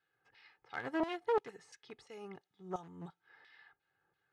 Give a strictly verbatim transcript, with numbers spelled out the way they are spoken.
It's harder than you think to keep saying lum.